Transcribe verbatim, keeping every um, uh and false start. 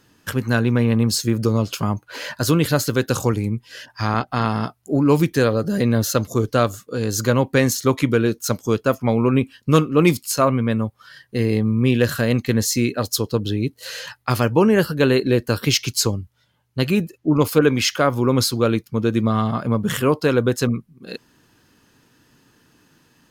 איך מתנהלים העניינים סביב דונלד טראמפ, אז הוא נכנס לבית החולים, הוא לא ויתר על עדיין סמכויותיו, סגנו פנס לא קיבל את סמכויותיו, כלומר הוא לא נבצר ממנו מלכהן כנשיא ארצות הברית, אבל בואו נלך רגע לתרחיש קיצון, נגיד הוא נופל למשכב והוא לא מסוגל להתמודד עם הבחירות האלה, בעצם